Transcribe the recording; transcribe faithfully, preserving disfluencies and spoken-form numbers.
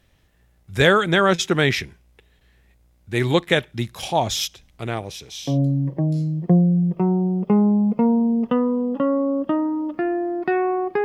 They're, in their estimation, they look at the cost analysis.